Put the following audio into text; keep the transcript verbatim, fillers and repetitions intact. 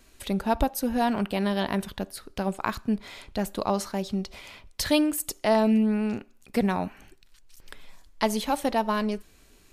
auf den Körper zu hören und generell einfach dazu, darauf achten, dass du ausreichend trinkst. Ähm, genau. Also ich hoffe, da waren jetzt